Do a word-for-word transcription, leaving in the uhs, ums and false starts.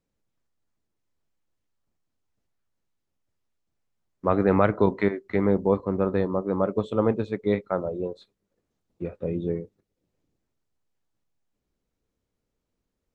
Mac de Marco, ¿qué, qué me puedes contar de Mac de Marco? Solamente sé que es canadiense y hasta ahí llegué.